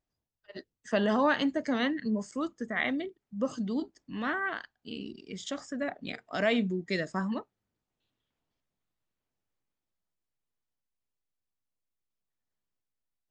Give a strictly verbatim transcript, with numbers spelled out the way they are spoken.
فاللي هو انت كمان المفروض تتعامل بحدود مع الشخص ده، يعني قرايبه وكده، فاهمة؟